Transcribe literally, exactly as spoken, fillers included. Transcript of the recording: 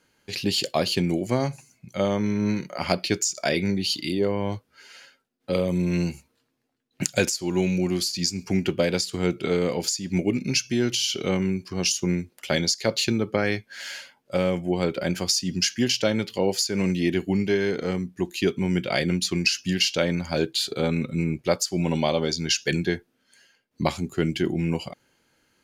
Tatsächlich Arche Nova ähm, hat jetzt eigentlich eher ähm, als Solo-Modus diesen Punkt dabei, dass du halt äh, auf sieben Runden spielst. Ähm, du hast so ein kleines Kärtchen dabei, äh, wo halt einfach sieben Spielsteine drauf sind und jede Runde äh, blockiert man mit einem so einen Spielstein halt äh, einen Platz, wo man normalerweise eine Spende machen könnte, um noch